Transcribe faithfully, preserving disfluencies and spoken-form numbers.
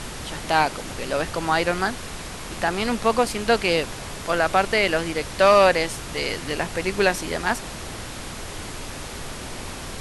ya está, como que lo ves como Iron Man. Y también un poco siento que por la parte de los directores de, de las películas y demás,